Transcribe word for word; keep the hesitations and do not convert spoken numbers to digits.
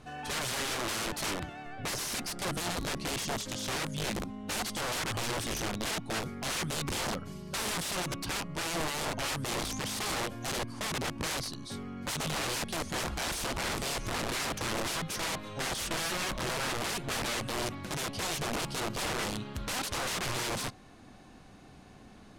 With six convenient locations to serve you, Eidstar Autohaus is your local R V dealer. They have some of the top brand name R Vs for sale at incredible prices. Whether you're looking for a hustle R V for a mountain road trip or a smaller or a lightweight R V for the occasional weekend getaway, Eidstar Autohaus